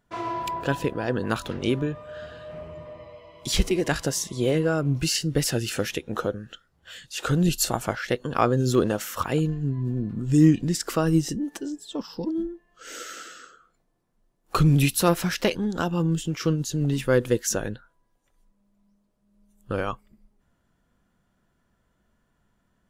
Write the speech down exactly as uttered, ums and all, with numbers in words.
Gerade fällt mir ein mit Nacht und Nebel. Ich hätte gedacht, dass Jäger ein bisschen besser sich verstecken können. Sie können sich zwar verstecken, aber wenn sie so in der freien Wildnis quasi sind, das ist doch schon... Können sich zwar verstecken, aber müssen schon ziemlich weit weg sein. Naja.